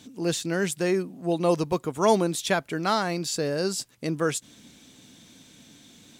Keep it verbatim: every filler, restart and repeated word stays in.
listeners, they will know the book of Romans chapter nine says in verse